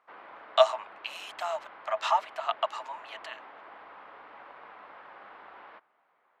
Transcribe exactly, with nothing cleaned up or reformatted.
अहम् एतावत् प्रभावितः अभवं यत्